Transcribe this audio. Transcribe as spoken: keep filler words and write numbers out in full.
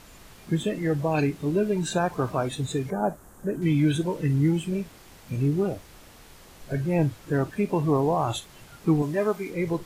Present your body a living sacrifice and say, God, make me usable and use me, and He will. Again, there are people who are lost who will never be able